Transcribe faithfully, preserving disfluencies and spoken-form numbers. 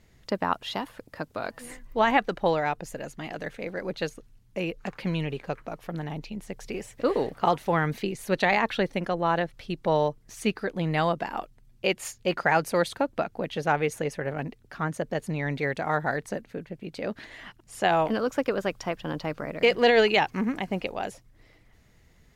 about chef cookbooks. Well, I have the polar opposite as my other favorite, which is a, a community cookbook from the nineteen sixties Ooh. Called Forum Feasts, which I actually think a lot of people secretly know about. It's a crowdsourced cookbook, which is obviously sort of a concept that's near and dear to our hearts at Food fifty-two. So, and it looks like it was like typed on a typewriter. It literally, yeah, mm-hmm, I think it was.